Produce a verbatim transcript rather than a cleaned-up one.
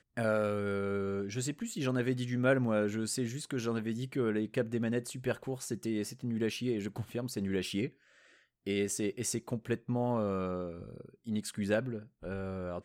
Euh, je sais plus si j'en avais dit du mal, moi. Je sais juste que j'en avais dit que les caps des manettes super courts, c'était, c'était nul à chier. Et je confirme, c'est nul à chier. Et c'est, et c'est complètement euh, inexcusable. Euh, alors,